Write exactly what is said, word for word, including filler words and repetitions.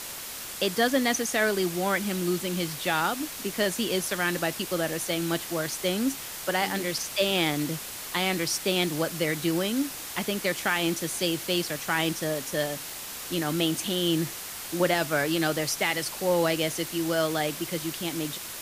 it doesn't necessarily warrant him losing his job because he is surrounded by people that are saying much worse things. But I understand, I understand what they're doing. I think they're trying to save face or trying to, to, you know, maintain whatever, you know, their status quo, I guess, if you will, like, because you can't make